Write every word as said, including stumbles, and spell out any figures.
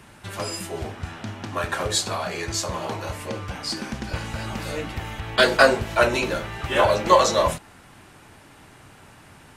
vote for my co-star Ian Somerhalder for Best Actor. And, uh, and, and, and Nina, yeah. not, as, not as an after.